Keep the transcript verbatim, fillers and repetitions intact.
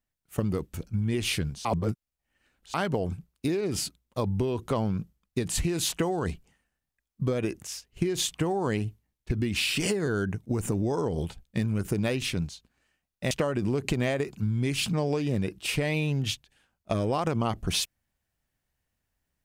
from the missions. But the Bible is a book on, it's his story, but it's his story to be shared with the world and with the nations. And I started looking at it missionally, and it changed a lot of my perspective.